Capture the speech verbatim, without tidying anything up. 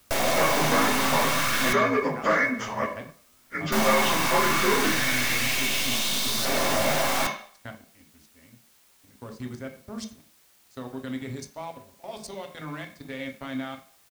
Started a Bangkok in two thousand twenty-two. Kind of interesting. And of course, he was at the first one. So we're going to get his follow-up. Also, I'm going to rant today and find out